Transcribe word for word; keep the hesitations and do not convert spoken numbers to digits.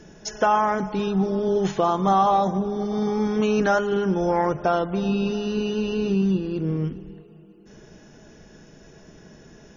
استعتبوا فما هم من المعتبين